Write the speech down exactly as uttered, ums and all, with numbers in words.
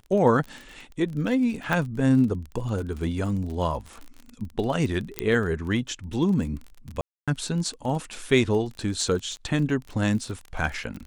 Or it may have been the bud of a young love, blighted ere it reached blooming, by absence oft fatal to such tender plants of passion.